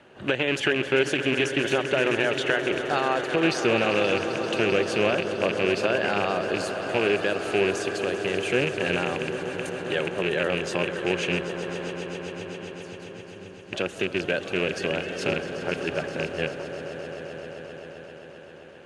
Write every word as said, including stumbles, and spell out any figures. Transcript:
The hamstring first, you can just give us an update on how it's tracking. Uh, it's probably still another two weeks away, I'd probably say. Uh, it's probably about a four to six week hamstring, and um, yeah, we'll probably err on the side of caution, which I think is about two weeks away, so hopefully back then, yeah.